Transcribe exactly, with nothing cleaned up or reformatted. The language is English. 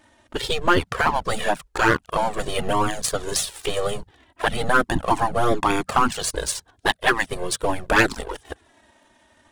but he might probably have got over the annoyance of this feeling had he not been overwhelmed by a consciousness that everything was going badly with him.